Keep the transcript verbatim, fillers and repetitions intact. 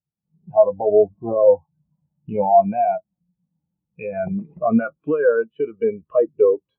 how the bubbles grow, you know, on that. And on that flare, it should have been pipe doped